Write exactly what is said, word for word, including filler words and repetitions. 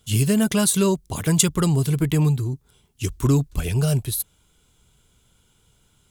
ఏదైనా క్లాసులో పాఠం చెప్పడం మొదలుపెట్టే ముందు ఎప్పుడూ భయంగా అనిపిస్తుంది.